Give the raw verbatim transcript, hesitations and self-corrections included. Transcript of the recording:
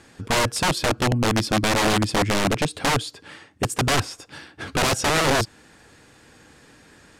bread, so simple, maybe some butter, maybe some jam, but just toast. It's the best. But as someone who's